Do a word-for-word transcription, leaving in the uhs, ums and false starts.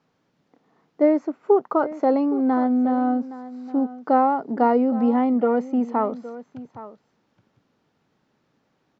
there is a food court selling Nanakusa Gayu behind Dorsey's house.